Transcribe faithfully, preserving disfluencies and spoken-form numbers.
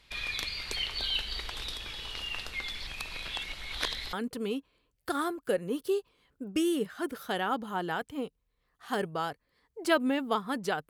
Plant میں کام کرنے کے بے حد خراب حالات ہیں۔ ہر بار جب میں وہاں جاتا